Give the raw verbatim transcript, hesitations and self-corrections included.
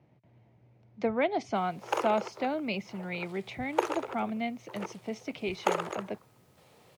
The Renaissance saw stonemasonry return to the prominence and sophistication of the